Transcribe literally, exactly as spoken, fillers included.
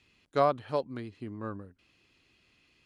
"God help me," he murmured.